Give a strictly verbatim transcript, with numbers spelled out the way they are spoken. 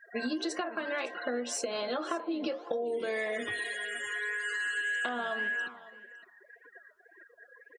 you just gotta find the right person. It'll happen when you get older. Um,